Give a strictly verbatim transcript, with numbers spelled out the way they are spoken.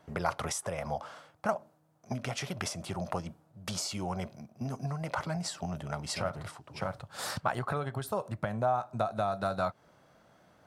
l'altro estremo, però mi piacerebbe sentire un po' di visione. No, non ne parla nessuno di una visione certo, per il futuro. Certo, ma io credo che questo dipenda da, da, da, da